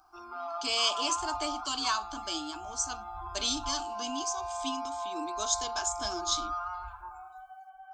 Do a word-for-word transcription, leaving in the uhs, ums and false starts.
que é extraterritorial também. A moça briga do início ao fim do filme. Gostei bastante.